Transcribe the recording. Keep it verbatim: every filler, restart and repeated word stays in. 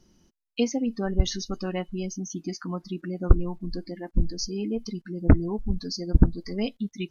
Es habitual ver sus fotografías en sitios como doble u doble u doble u punto terra punto c l, doble u doble u doble u punto cedo punto t v y